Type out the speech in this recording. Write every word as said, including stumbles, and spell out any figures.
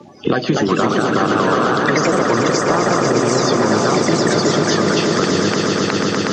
La chiusura è stata contestata dall'Associazione Cittadini.